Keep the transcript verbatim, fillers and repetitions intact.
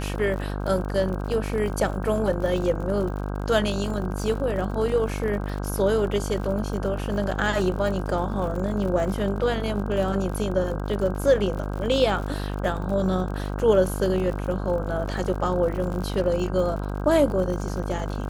是呃跟又是讲中文的，也没有锻炼英文的机会，然后又是所有这些东西都是那个阿姨帮你搞好了，那你完全锻炼不了你自己的这个自理能力啊。然后呢，住了四个月之后呢，他就把我扔去了一个外国的寄宿家庭。